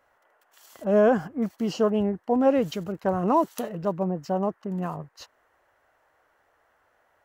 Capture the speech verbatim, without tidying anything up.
eh, il pisolino il pomeriggio perché la notte e dopo mezzanotte mi alzo.